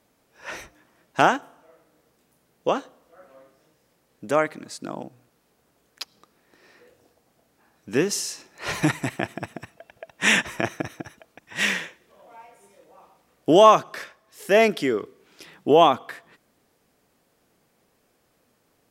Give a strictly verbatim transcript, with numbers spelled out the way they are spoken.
Huh? What? Darkness, no. This? Walk. Thank you. Walk.